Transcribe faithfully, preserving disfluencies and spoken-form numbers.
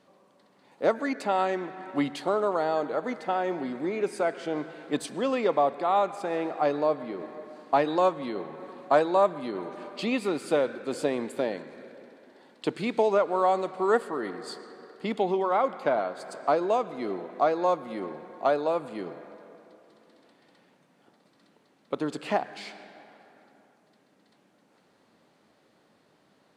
Every time we turn around, every time we read a section, it's really about God saying, I love you, I love you, I love you. Jesus said the same thing to people that were on the peripheries, people who were outcasts. I love you, I love you, I love you. But there's a catch.